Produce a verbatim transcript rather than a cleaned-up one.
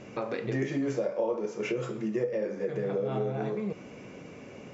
did you use like all the social media apps that there were? Uh, I mean